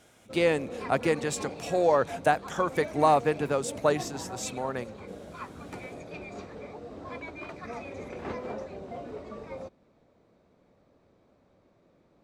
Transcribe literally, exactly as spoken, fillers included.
Again, again, just to pour that perfect love into those places this morning.